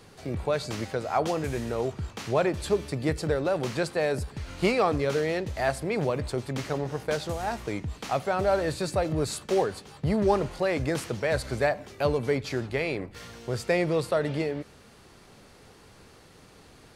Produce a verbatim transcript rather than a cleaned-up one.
questions because I wanted to know what it took to get to their level, just as he, on the other end, asked me what it took to become a professional athlete. I found out it's just like with sports. You want to play against the best because that elevates your game. When Stainville started getting